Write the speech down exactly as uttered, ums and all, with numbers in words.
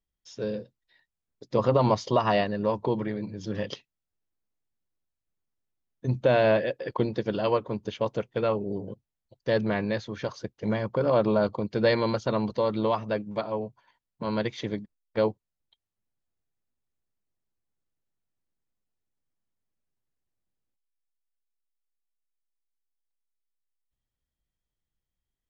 بس كنت واخدها مصلحة، يعني اللي هو كوبري بالنسبة لي. انت كنت في الأول كنت شاطر كده ومجتهد مع الناس وشخص اجتماعي وكده، ولا كنت دايما مثلا بتقعد لوحدك بقى وما مالكش في الجو؟